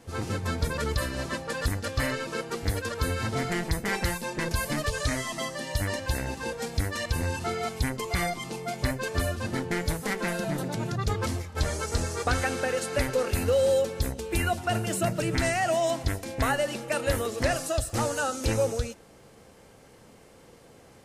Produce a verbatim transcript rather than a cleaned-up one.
Pa' cantar este corrido pido permiso primero, pa' dedicarle unos versos a un amigo muy